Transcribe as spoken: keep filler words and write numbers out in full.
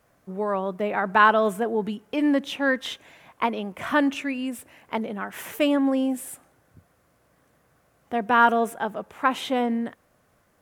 world. They are battles that will be in the church and in countries and in our families. They're battles of oppression,